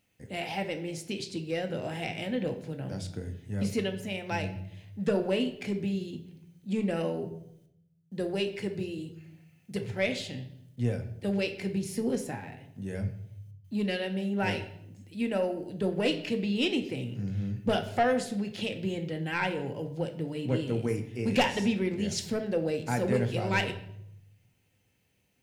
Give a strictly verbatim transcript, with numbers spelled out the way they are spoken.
that haven't been stitched together or had antidote put on. That's good. Yeah. You see what I'm saying? Like mm-hmm. the weight could be, you know, the weight could be depression. Yeah. The weight could be suicide. Yeah. You know what I mean? Like, yeah. you know, the weight could be anything. Mm-hmm. But first, we can't be in denial of what the weight what is. What the weight is. We got to be released yeah. from the weight. Identify so we can, like,